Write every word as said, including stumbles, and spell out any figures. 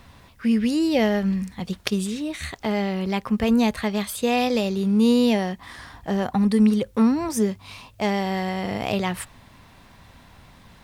Oui, oui, hem, avec plaisir. Heu, la compagnie À travers ciel, elle est née, heu heu, en deux mille onze. Heu, elle a